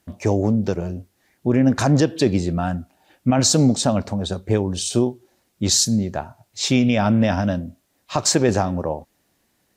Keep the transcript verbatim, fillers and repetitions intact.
교훈들을 우리는 간접적이지만 말씀 묵상을 통해서 배울 수 있습니다. 시인이 안내하는 학습의 장으로